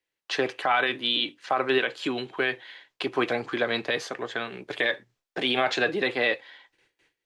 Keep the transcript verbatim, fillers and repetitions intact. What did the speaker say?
cercare di far vedere a chiunque che puoi tranquillamente esserlo, cioè non- perché prima c'è da dire che